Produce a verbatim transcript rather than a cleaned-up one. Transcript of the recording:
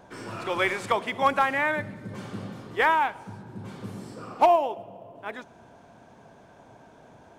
Let's go, ladies, let's go. Keep going dynamic. Yes. Hold. Now just